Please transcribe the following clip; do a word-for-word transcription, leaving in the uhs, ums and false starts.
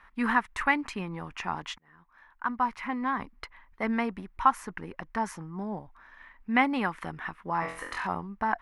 You have twenty in your charge now, and by tonight there may be possibly a dozen more. Many of them have wives at home, but